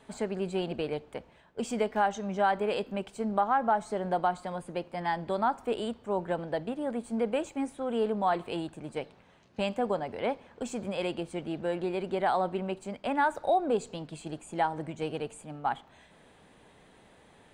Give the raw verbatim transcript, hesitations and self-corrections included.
ulaşabileceğini belirtti. IŞİD'e karşı mücadele etmek için bahar başlarında başlaması beklenen Donat ve Eğit programında bir yıl içinde beş bin Suriyeli muhalif eğitilecek. Pentagon'a göre IŞİD'in ele geçirdiği bölgeleri geri alabilmek için en az on beş bin kişilik silahlı güce gereksinim var.